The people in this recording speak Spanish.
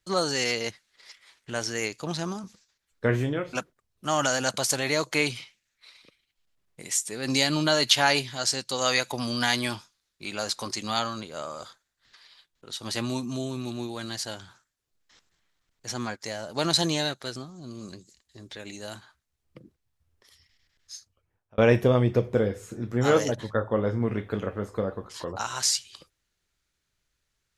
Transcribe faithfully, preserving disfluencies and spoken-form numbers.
Las de, las de, ¿cómo se llama? Carl junior La- no, la de la pastelería, ok. Este, vendían una de chai hace todavía como un año y la descontinuaron y ah, pero se me hacía muy, muy, muy, muy buena esa, esa malteada. Bueno, esa nieve, pues, ¿no? En, en- en realidad. A ver, ahí te va mi top tres. El A primero es ver. la Coca-Cola. Es muy rico el refresco de la Coca-Cola. Ah, sí.